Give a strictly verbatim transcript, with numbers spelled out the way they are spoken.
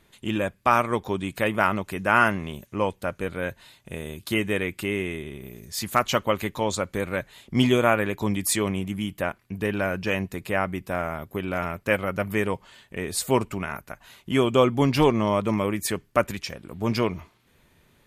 il parroco di Caivano, che da anni lotta per eh, chiedere che si faccia qualche cosa per migliorare le condizioni di vita della gente che abita quella terra davvero eh, sfortunata. Io do il buongiorno a Don Maurizio Patriciello. Buongiorno.